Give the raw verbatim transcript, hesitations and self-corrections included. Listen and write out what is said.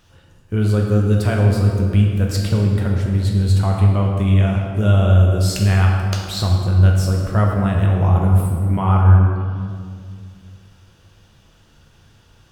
It was like the, the title was like The Beat That's Killing Country Music. It was talking about the uh, the the snap something that's like prevalent in a lot of modern